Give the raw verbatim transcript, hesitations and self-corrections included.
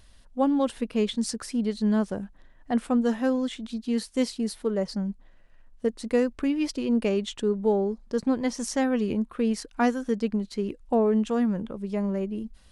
One mortification succeeded another, and from the whole she deduced this useful lesson, that to go previously engaged to a ball does not necessarily increase either the dignity or enjoyment of a young lady.